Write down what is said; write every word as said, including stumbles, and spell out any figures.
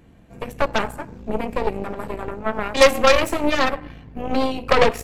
esta taza, miren qué linda, me la regaló mi mamá. Les voy a enseñar mi colección